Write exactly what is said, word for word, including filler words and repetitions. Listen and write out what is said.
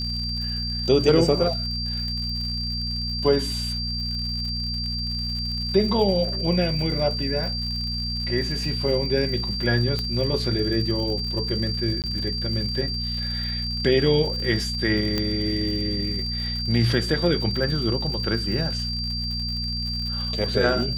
¿Tú tienes Pero, otra? Pues tengo una muy rápida, que ese sí fue un día de mi cumpleaños, no lo celebré yo propiamente directamente, pero este mi festejo de cumpleaños duró como tres días. Qué o sea,